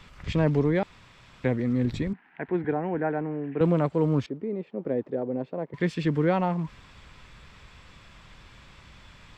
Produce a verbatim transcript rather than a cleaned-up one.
Și n-ai buruia, prea bine mielcim. Ai pus granulele alea, nu rămân acolo mult și bine și nu prea ai treabă în așa, că crește și buruiana.